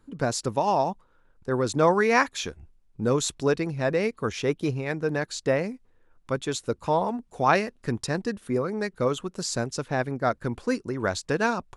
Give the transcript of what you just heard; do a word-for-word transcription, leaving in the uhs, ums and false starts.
Best of all, there was no reaction, no splitting headache or shaky hand the next day, but just the calm, quiet, contented feeling that goes with the sense of having got completely rested up.